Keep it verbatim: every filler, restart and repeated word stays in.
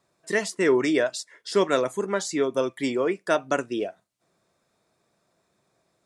Tres teories sobre la formació del crioll capverdià.